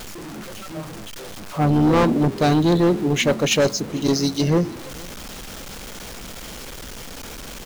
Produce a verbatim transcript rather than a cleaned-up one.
hanyuma mutangire ubushakashatsi kugeza igihe